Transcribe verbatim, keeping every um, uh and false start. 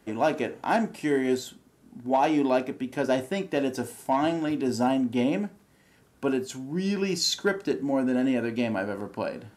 you like it. I'm curious why you like it, because I think that it's a finely designed game, but it's really scripted more than any other game I've ever played.